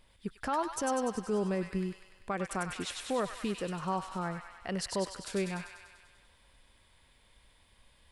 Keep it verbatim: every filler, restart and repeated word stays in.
You can't tell what the girl may be by the time she's four feet and a half high and is called Katrina.